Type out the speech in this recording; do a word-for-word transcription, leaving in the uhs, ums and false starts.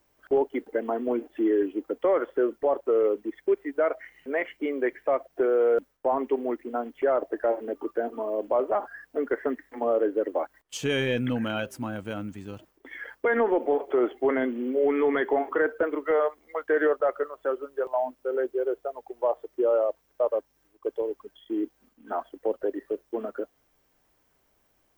cu ochii pe mai mulți jucători, se poartă discuții, dar neștiind exact cuantumul financiar pe care ne putem baza, încă suntem rezervați. Ce nume ați mai avea în vizor? Păi nu vă pot spune un nume concret, pentru că ulterior, dacă nu se ajunge la o înțelegere, să nu cumva să fie afectat atât jucătorul cât și na, suporterii să spună că